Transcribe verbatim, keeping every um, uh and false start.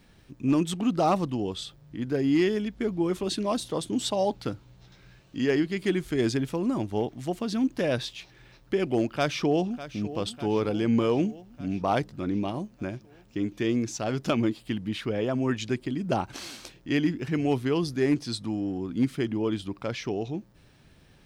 não desgrudava do osso. E daí ele pegou e falou assim, nossa, esse troço não solta. E aí o que que ele fez? Ele falou, não, vou, vou fazer um teste. Pegou um cachorro, cachorro um pastor cachorro, alemão, cachorro, um baita do animal, né? Quem tem sabe o tamanho que aquele bicho é e a mordida que ele dá. Ele removeu os dentes do, inferiores do cachorro,